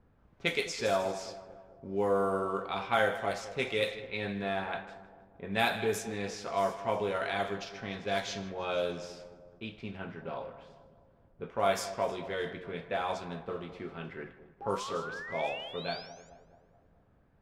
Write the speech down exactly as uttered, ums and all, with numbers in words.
ticket sales were a higher price ticket, and that in that business, our probably our average transaction was eighteen hundred dollars. The price probably varied between one thousand and thirty-two hundred per service call for that